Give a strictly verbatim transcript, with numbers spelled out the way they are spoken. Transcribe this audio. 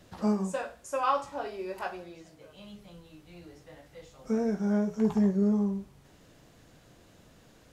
Oh. So, so I'll tell you, having used it, anything you do is beneficial. I, I think, well,